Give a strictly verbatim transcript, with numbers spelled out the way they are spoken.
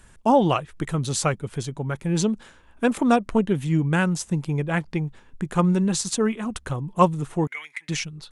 All life becomes a psychophysical mechanism, and from that point of view, man's thinking and acting become the necessary outcome of the foregoing conditions.